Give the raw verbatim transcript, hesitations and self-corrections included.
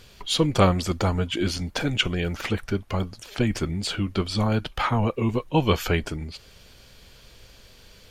Sometimes the damage is intentionally inflicted by the Phaetons who desired power over other Phaetons.